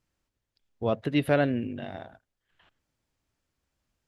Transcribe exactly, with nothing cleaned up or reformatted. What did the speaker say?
وابتدي فعلا